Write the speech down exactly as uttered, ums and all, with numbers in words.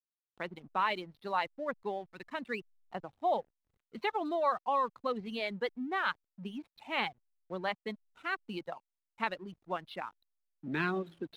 President Biden's July fourth goal for the country as a whole. Several more are closing in, but not these ten, where less than half the adults have at least one shot. Now's the